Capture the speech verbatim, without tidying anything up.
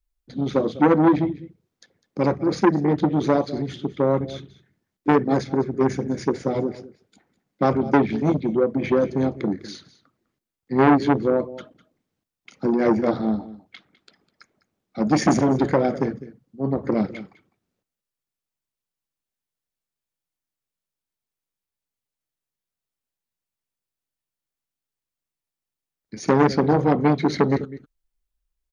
dos autos de origem, para prosseguimento dos atos instrutórios e demais providências necessárias para o deslinde do objeto em apreço. Eis o voto, aliás, a, a decisão de caráter monocrático. Excelência, novamente o seu microfone.